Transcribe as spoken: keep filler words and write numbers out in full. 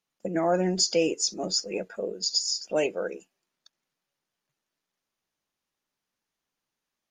The Northern states mostly opposed slavery.